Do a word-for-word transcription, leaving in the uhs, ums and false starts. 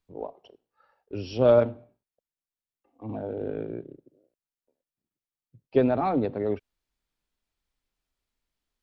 wyłączyć, że generalnie, tak jak już